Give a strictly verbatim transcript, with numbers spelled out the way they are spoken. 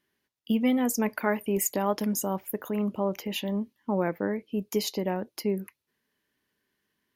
Even as McCarthy styled himself the clean politician, however, he dished it out too.